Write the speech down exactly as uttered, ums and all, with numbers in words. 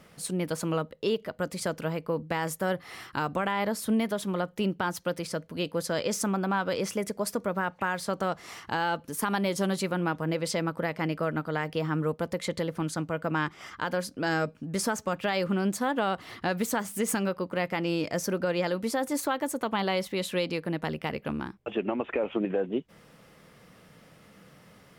शून्य दशमलव एक प्रतिशत रहेको ब्याज दर बढाएर शून्य दशमलव तीन पाँच प्रतिशत पुगेको छ। यस सम्बन्धमा अब यसले चाहिँ कस्तो प्रभाव पार्छ त सामान्य जनजीवनमा भन्ने विषयमा कुराकानी गर्नको लागि हाम्रो प्रत्यक्ष टेलिफोन सम्पर्कमा आदर्श विश्वास भट्टराई हुनुहुन्छ र विश्वासजीसँगको कुराकानी सुरु गरिहालौँ। विश्वासजी, स्वागत छ तपाईँलाई एसपीएस रेडियोको नेपाली कार्यक्रममा। हजुर, नमस्कार सुनिताजी।